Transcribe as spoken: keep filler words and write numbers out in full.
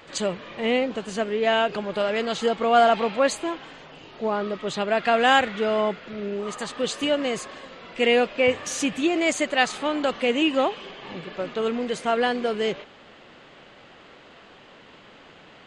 ¿Eh? Entonces habría, como todavía no ha sido aprobada la propuesta, cuando pues habrá que hablar. Yo estas cuestiones creo que si tiene ese trasfondo que digo, aunque todo el mundo está hablando de